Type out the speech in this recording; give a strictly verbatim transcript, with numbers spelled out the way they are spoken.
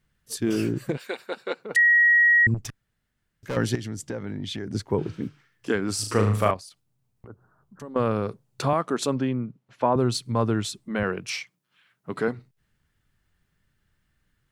to conversation with Stefan, and he shared this quote with me. Okay, this is President Faust. From a talk or something, Father's Mother's Marriage. Okay?